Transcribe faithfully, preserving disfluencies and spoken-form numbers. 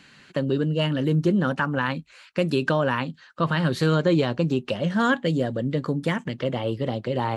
Tần bị bên gan là liêm chính nội tâm lại. Các anh chị coi lại, có phải hồi xưa tới giờ các anh chị kể hết, bây giờ bệnh trên khung chat này kể đầy, kể đầy, kể đầy.